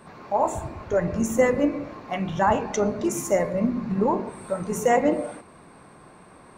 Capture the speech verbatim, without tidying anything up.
of twenty-seven and write twenty-seven below twenty-seven.